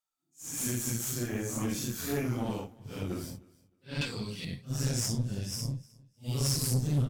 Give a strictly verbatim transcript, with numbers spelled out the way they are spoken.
C'est, c'est, c'est, c'est un métier très demandant en termes de son. D'accord, ok. Intéressant, intéressant. On va se concentrer maintenant